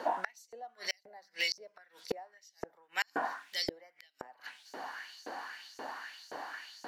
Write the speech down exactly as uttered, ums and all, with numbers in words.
Va ser la moderna església parroquial de Sant Romà de Lloret de Mar.